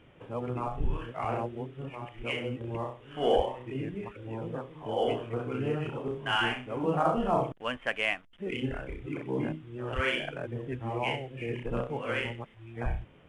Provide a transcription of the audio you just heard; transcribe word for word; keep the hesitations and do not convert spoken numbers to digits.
four. Nine. Once again. Three.